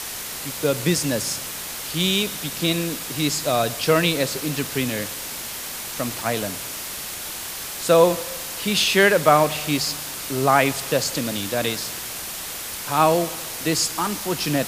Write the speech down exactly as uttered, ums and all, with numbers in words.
uh, business. He began his uh, journey as an entrepreneur from Thailand. So he shared about his life testimony, that is, how this unfortunate